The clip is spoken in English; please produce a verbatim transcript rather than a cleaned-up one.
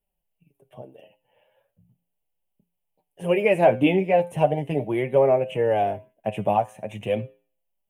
Get the pun there. So what do you guys have? Do you guys have anything weird going on at your uh, at your box, at your gym?